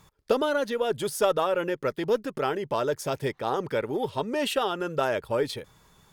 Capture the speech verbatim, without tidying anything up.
તમારા જેવા જુસ્સાદાર અને પ્રતિબદ્ધ પ્રાણીપાલક સાથે કામ કરવું હંમેશાં આનંદદાયક હોય છે.